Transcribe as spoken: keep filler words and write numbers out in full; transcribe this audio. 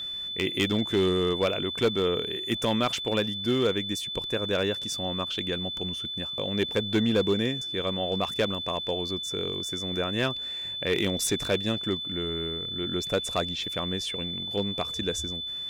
Et, et donc euh, voilà, le club euh, est en marche pour la Ligue deux avec des supporters derrière qui sont en marche également pour nous soutenir. On est près de deux mille abonnés, ce qui est vraiment remarquable hein, par rapport aux autres euh, aux saisons dernières. Et, et on sait très bien que le, le, le, le stade sera à guichet fermé sur une grande partie de la saison.